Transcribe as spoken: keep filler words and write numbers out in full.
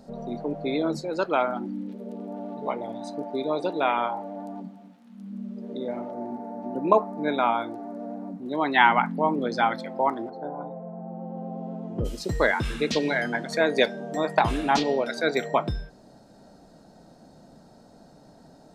thì không khí nó sẽ rất là gọi là không khí nó rất là thì, uh, nấm mốc, nên là nếu mà nhà bạn có người già trẻ con thì nó sẽ hưởng sức khỏe, thì cái công nghệ này nó sẽ diệt, nó tạo nano và nó sẽ diệt khuẩn.